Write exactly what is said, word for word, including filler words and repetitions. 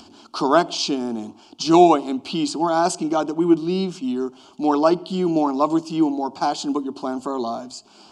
correction and joy and peace. And we're asking, God, that we would leave here more like you, more in love with you, and more passionate about your plan for our lives.